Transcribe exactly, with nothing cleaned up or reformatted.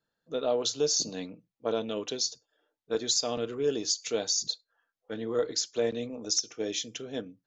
that I was listening, but I noticed that you sounded really stressed when you were explaining the situation to him.